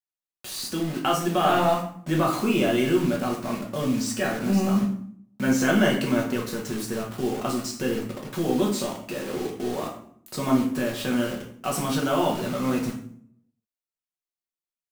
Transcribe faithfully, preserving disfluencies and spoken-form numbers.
stor, alltså det bara, ja. det bara sker i rummet allt man önskar nästan. Mm. Men sen märker man att det är också ett hus där det har på, alltså det har pågått saker och, och som man inte känner, alltså man känner av det, men man vet inte